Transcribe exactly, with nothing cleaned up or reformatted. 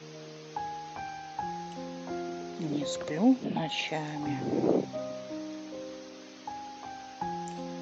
Не сплю ночами.